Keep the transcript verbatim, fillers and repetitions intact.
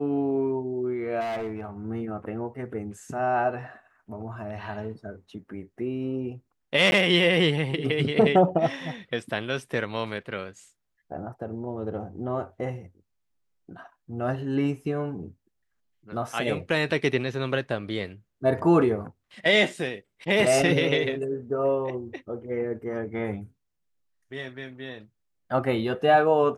Uy, ay, Dios mío, tengo que pensar. Vamos a dejar de usar G P T. ¡Ey, ey, ey, ey, ey! Están los termómetros. Están los termómetros. No es, no es litio, No, no Hay un sé. planeta que tiene ese nombre también. Mercurio. ¡Ese! ¡Ese Hey, es! let's go. Ok, ok, ok. Bien, bien, bien. Ok, yo te hago